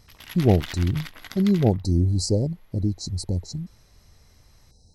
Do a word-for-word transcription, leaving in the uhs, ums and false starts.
"You won't do, and you won't do," he said at each inspection.